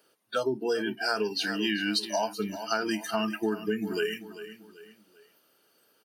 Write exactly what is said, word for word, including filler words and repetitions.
Double-bladed paddles are used, often highly contoured wing blade.